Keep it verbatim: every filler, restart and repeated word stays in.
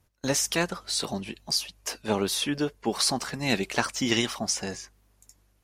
L'escadre se rendit ensuite vers le sud pour s'entraîner avec l'artillerie française.